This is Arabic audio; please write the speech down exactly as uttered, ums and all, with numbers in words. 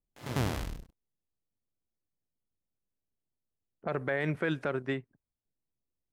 أربعين فلتر دي.